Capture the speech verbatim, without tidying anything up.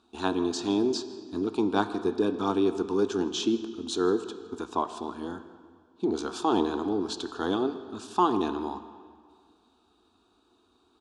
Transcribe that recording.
He had in his hands, and looking back at the dead body of the belligerent sheep, observed, with a thoughtful air, "He was a fine animal, Mister Crayon, a fine animal."